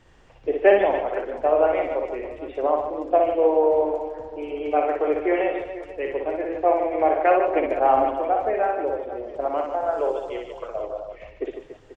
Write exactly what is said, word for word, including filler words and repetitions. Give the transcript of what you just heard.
Este año ha acrecentado también porque si se van juntando y las recolecciones, eh, pues antes estaba muy marcado que empezábamos con la cera, luego se con la manzana, luego seguíamos con la uva.